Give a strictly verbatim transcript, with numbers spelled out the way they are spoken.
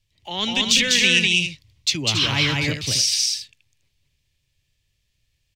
on, on the journey, journey to a, to higher, a higher place. place.